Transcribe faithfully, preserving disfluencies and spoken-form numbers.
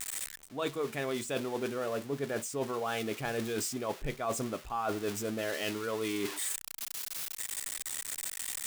like what kind of what you said a little bit earlier, like look at that silver line to kind of just, you know, pick out some of the positives in there and really